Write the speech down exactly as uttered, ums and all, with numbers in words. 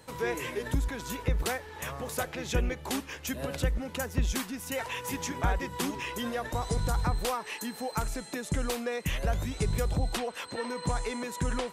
Et tout ce que je dis est vrai, pour ça que les jeunes m'écoutent. Tu peux check mon casier judiciaire si tu as des doutes. Il n'y a pas honte à avoir, il faut accepter ce que l'on est. La vie est bien trop courte pour ne pas aimer ce que l'on